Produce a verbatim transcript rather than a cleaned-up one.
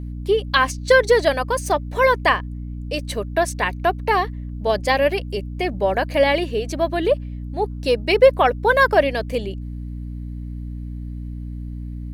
କି ଆଶ୍ଚର୍ଯ୍ୟଜନକ ସଫଳତା! ଏ ଛୋଟ ଷ୍ଟାର୍ଟଅପ୍‌ଟା ବଜାରରେ ଏତେ ବଡ଼ ଖେଳାଳି ହେଇଯିବ ବୋଲି ମୁଁ କେବେ ବି କଳ୍ପନା କରିନଥିଲି ।